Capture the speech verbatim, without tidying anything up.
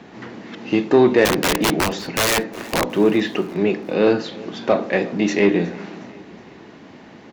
He told them that it was rare for tourists to make a stop at this area.